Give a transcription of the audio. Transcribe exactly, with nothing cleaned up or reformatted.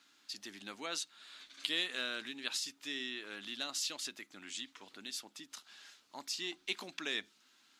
cité villeneuvoise, qu'est euh, l'université euh, Lilin Sciences et Technologies, pour donner son titre entier et complet.